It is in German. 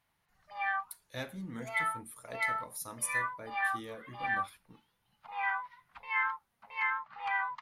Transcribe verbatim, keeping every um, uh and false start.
Erwin möchte von Freitag auf Samstag bei Peer übernachten.